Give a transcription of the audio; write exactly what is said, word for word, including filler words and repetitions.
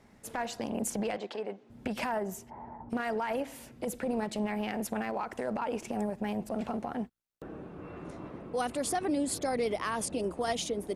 especially needs to be educated, because my life is pretty much in their hands when I walk through a body scanner with my insulin pump on. Well, after seven News started asking questions, the